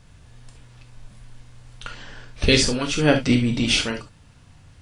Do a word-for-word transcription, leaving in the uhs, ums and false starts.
Okay, so once you have D V D shrink